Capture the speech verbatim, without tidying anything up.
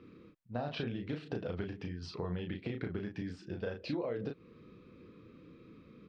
naturally gifted abilities or maybe capabilities that you are